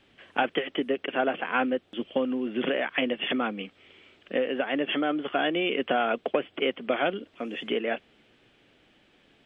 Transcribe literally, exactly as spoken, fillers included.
أبتعت دك ثلاث عامات زخونو زرع عينة حمامي إذا عينة حمام زخاني تا قوست إتبهل خمسة جيليات